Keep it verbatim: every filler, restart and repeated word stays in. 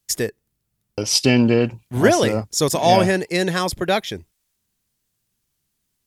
it. Sten did. Really? The, so it's all yeah. in in-house production.